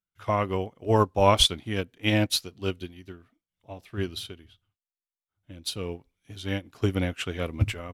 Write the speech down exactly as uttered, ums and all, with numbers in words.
Chicago or Boston. He had aunts that lived in either all three of the cities. And so his aunt in Cleveland actually had him a job.